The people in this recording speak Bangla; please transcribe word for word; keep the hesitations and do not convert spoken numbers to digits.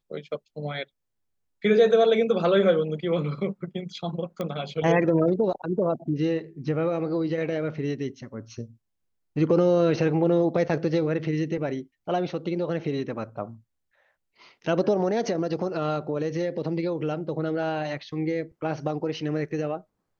ওই সব সময়ের ফিরে যাইতে পারলে কিন্তু ভালোই হয় বন্ধু, কি বলবো? কিন্তু সম্ভব তো না আসলে। হ্যাঁ একদম, আমি তো আমি তো ভাবছি যে যেভাবে আমাকে ওই জায়গাটায় আবার ফিরে যেতে ইচ্ছা করছে, যদি কোনো সেরকম কোনো উপায় থাকতো যে ওখানে ফিরে যেতে পারি, তাহলে আমি সত্যি কিন্তু ওখানে ফিরে যেতে পারতাম। তারপর তোর মনে আছে আমরা যখন কলেজে প্রথম দিকে উঠলাম তখন আমরা একসঙ্গে ক্লাস বাঙ্ক করে সিনেমা দেখতে যাওয়া?